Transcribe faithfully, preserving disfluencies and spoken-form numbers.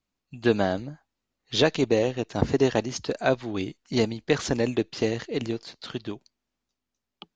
De même, Jacques Hébert est un fédéraliste avoué et ami personnel de Pierre Elliott Trudeau.